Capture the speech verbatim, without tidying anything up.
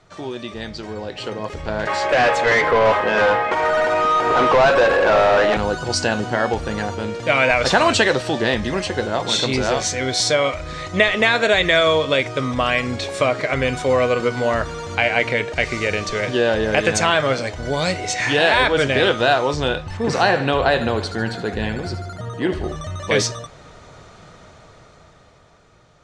Cool indie games that were like showed off at PAX. That's very cool. Yeah. I'm glad that uh, you know, like the whole Stanley Parable thing happened. Oh, that was. I kind of want to check out the full game. Do you want to check that out when Jesus, it comes out? It was so. Now, now that I know like the mind fuck I'm in for a little bit more, I, I could I could get into it. Yeah, yeah. At yeah. the time, I was like, "What is happening?" Yeah, it was a bit of that, wasn't it? Because I have no I had no experience with that game. It was beautiful. Like, it was,